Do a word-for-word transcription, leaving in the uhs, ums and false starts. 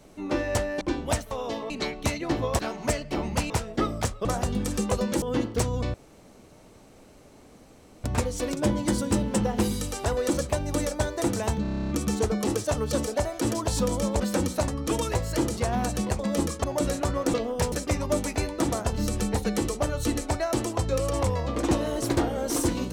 Me muestro y no quiero borrarme el camino. Todo me voy tú. Quieres ser imán y yo soy el metal. Me voy acercando y voy armando el plan. Solo con pensarlo ya acelera el pulso. Me está gustando como dicen ya. Mi amor, no más del uno, no. Sentido va pidiendo más. Esto hay que tomarlo sin ningún apuro.